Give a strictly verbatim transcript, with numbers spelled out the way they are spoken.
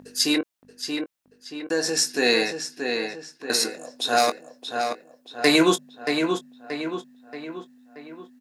sí, sí, sí, es este, este, este, o sea, o sea, seguir bus, seguir bus, seguir bus, seguir bus, seguir bus.